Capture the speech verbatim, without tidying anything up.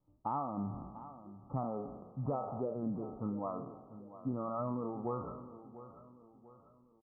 Alan kind of got together and did some, like, you know, our own little work